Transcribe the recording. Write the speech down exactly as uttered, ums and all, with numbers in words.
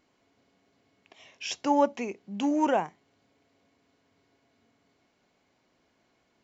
что ты дура